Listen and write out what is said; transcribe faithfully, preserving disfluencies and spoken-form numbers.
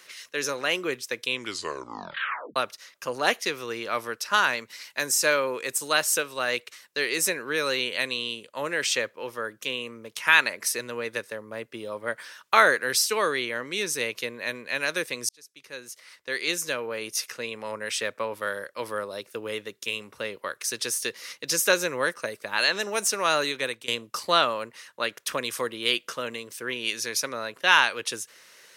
there's a language that game designers developed collectively over time, and so it's less of like there isn't really any ownership over game mechanics in the way that there might be over art or story or music and, and, and other things, just because there is no way to claim ownership over over like the way that gameplay works. It just it just doesn't work like that. And then once in a while you get a game clone, like twenty forty-eight cloning threes or something like that, which is